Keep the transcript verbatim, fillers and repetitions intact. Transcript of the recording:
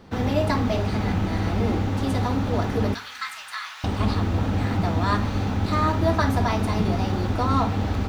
มันไม่ได้จำเป็นขนาดนั้นที่จะต้องตรวจคือมันต้องมีค่าใช้จ่ายถ้าทำหมดนะแต่ว่าถ้าเพื่อความสบายใจหรืออะไรนี้ก็